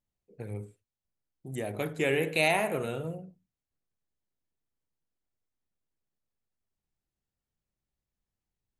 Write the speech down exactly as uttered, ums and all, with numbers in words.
Ừ. Giờ có chơi réo cá rồi nữa.